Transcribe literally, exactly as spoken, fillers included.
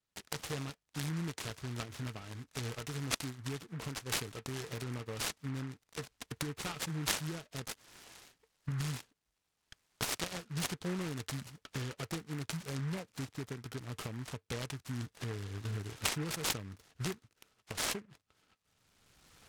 erklære mig enig med Chaplin langt hen ad vejen, øh, og det kan måske virke ukontroversielt, og det er det nok også, men at, at det er klart, som hun siger, at vi skal, vi skal bruge noget energi, øh, og den energi er enormt vigtig, at den begynder at komme fra bæredygtige øh, hvad hedder det, ressourcer som vind og sol,